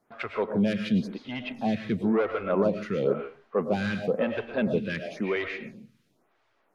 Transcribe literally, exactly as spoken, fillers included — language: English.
Electrical connections to each active ribbon electrode provide for independent actuation.